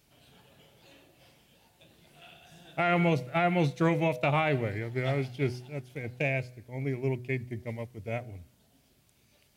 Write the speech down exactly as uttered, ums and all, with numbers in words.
I almost, I almost drove off the highway. I mean, I was just, that's fantastic. Only a little kid could come up with that one.